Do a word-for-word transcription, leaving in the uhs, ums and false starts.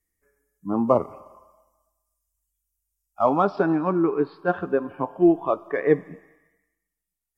من بره. أو مثلا يقول له استخدم حقوقك كابن،